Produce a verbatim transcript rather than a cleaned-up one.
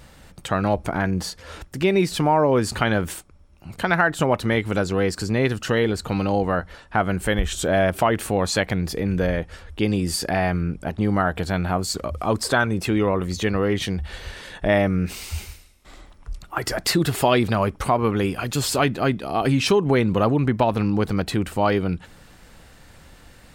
turn up. And the Guineas tomorrow is kind of kind of hard to know what to make of it as a race, because Native Trail is coming over, having finished uh, five four second in the Guineas um, at Newmarket, and has outstanding two-year-old of his generation. Um, I'd, at two to five now, I'd probably, I just, I, I, uh, he should win, but I wouldn't be bothering with him at two to five. And